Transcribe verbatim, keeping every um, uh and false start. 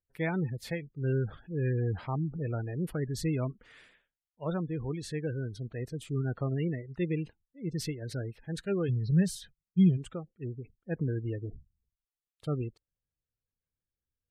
gerne have talt med øh, ham eller en anden fra E D C om, også om det hul i sikkerheden, som datatyven er kommet ind af. Det vil E D C altså ikke. Han skriver i en sms, vi ønsker ikke at medvirke. Så vidt.